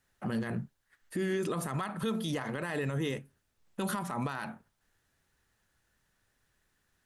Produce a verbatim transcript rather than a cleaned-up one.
เหมือนกันคือเราสามารถเพิ่มกี่อย่างก็ได้เลยเนาะพี่เพิ่มข้าวสามบาท